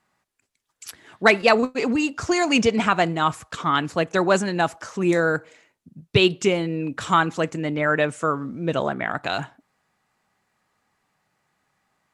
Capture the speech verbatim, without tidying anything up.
Right. Yeah. We, we clearly didn't have enough conflict. There wasn't enough clear baked in conflict in the narrative for Middle America.